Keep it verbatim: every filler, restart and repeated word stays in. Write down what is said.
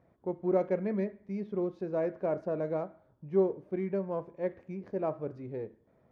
को पूरा करने में तीस रोज से जायद का अरसा लगा, जो फ्रीडम ऑफ एक्ट की खिलाफ वर्जी है।